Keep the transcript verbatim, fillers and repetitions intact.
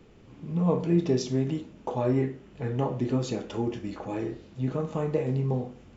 nowadays there's really quiet and not because you're told to be quiet you can't find that anymore